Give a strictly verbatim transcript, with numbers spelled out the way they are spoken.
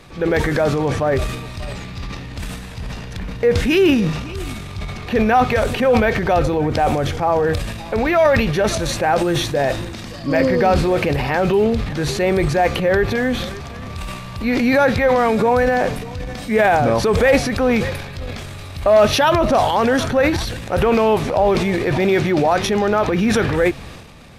the Mechagodzilla fight. If he can knock out, kill Mechagodzilla with that much power, and we already just established that Mechagodzilla can handle the same exact characters. You, you guys get where I'm going at? Yeah, no. So basically, uh, shout out to Honor's Place. I don't know if all of you, if any of you watch him or not, but he's a great